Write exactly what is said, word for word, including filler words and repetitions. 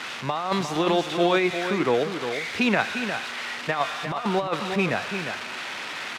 Mom's little toy poodle, Peanut. Now, Mom loved Peanut.